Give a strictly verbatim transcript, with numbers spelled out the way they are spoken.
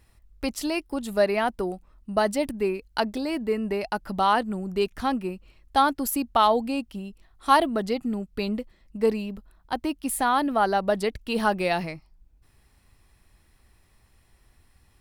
ਪਿਛਲੇ ਕੁਝ ਵਰ੍ਹਿਆਂ ਤੋਂ ਬਜਟ ਦੇ ਅਗਲੇ ਦਿਨ ਦੇ ਅਖ਼ਬਾਰ ਨੂੰ ਦੇਖਾਂਗੇ ਤਾਂ ਤੁਸੀਂ ਪਾਓਗੇ ਕਿ ਹਰ ਬਜਟ ਨੂੰ ਪਿੰਡ, ਗ਼ਰੀਬ ਅਤੇ ਕਿਸਾਨ ਵਾਲਾ ਬਜਟ ਕਿਹਾ ਗਿਆ ਹੈ।